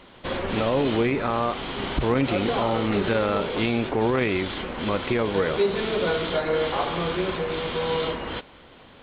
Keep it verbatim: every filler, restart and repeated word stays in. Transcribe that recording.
Now we are printing on the engraved material.